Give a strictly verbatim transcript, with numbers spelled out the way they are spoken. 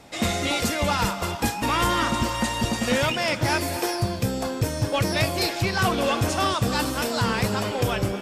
มีชื่อว่ามาเหนือเมฆครับบทเพลงที่ขี้เหล้าหลวงชอบกันทั้งหลายทั้งมวล